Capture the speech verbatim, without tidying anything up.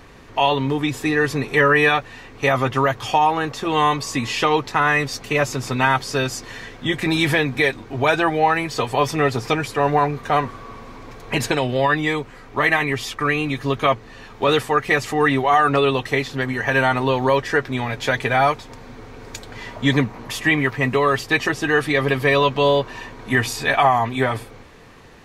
All the movie theaters in the area have a direct call into them, see show times, cast and synopsis. You can even get weather warnings, so if all of a sudden there's a thunderstorm warning come, it's going to warn you right on your screen. You can look up weather forecast for where you are in other locations. Maybe you're headed on a little road trip and you want to check it out. You can stream your Pandora or Stitcher theater if you have it available. Your, um, you have